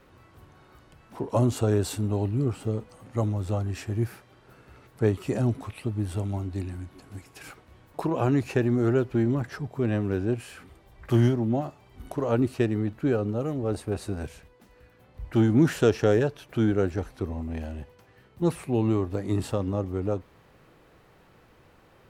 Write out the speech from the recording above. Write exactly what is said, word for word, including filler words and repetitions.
Kur'an sayesinde oluyorsa Ramazan-ı Şerif belki en kutlu bir zaman dilimi demektir. Kur'an-ı Kerim'i öyle duymak çok önemlidir. Duyurma, Kur'an-ı Kerim'i duyanların vazifesidir. Duymuşsa şayet duyuracaktır onu yani. Nasıl oluyor da insanlar böyle